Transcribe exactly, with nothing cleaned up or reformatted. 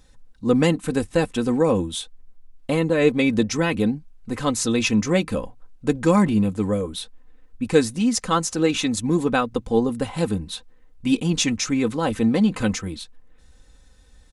lament for the theft of the rose. And I have made the dragon, the constellation Draco, the guardian of the rose, because these constellations move about the pole of the heavens, the ancient tree of life in many countries.